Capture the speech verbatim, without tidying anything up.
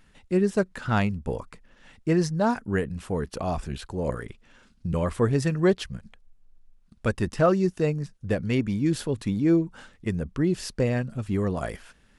It is a kind book. It is not written for its author's glory, nor for his enrichment, but to tell you things that may be useful to you in the brief span of your life.